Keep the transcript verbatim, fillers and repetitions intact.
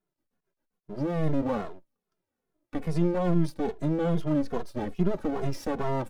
really well, because he knows that he knows what he's got to do. If you look at what he said after